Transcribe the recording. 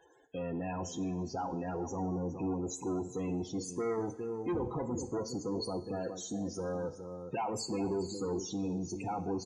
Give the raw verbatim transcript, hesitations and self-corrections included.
And now she's out in Arizona doing the school thing. She's still, you know, covering sports and things like that. She's a Dallas native, so she's a Cowboys